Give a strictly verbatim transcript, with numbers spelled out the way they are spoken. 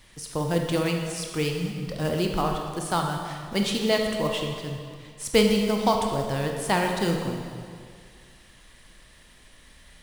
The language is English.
As for her during the spring and early part of the summer, when she left Washington, spending the hot weather at Saratoga.